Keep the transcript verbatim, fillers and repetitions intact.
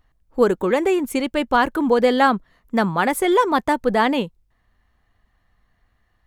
ஒரு குழந்தையின் சிரிப்பை பார்க்கும் போதெல்லாம் நம் மனசெல்லாம் மத்தாப்பு தானே